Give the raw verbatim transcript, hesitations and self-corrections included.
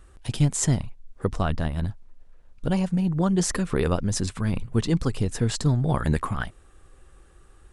"I can't say," replied Diana, "but I have made one discovery about Missus Vrain which implicates her still more in the crime."